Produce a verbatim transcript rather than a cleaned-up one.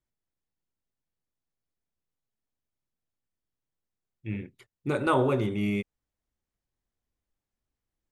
嗯，那那我问你，你